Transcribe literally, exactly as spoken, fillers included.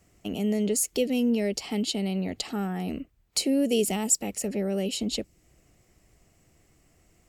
And then just giving your attention and your time to these aspects of your relationship.